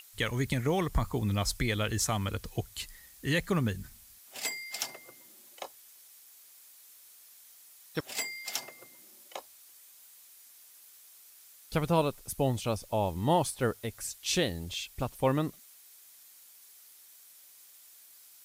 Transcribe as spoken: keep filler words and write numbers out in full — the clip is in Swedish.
och vilken roll pensionerna spelar i samhället och i ekonomin. Kapitalet sponsras av Master Exchange, plattformen